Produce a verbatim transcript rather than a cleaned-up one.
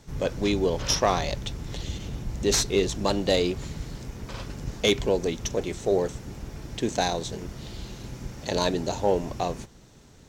but we will try it. This is Monday, April the twenty-fourth, two thousand, and I'm in the home of